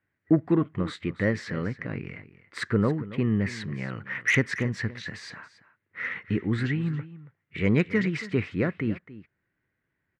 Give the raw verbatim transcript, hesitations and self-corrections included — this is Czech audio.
Ukrutnosti té se lekaje, cknouti nesměl, všecken se třesa. I uzřím, že někteří z těch jatých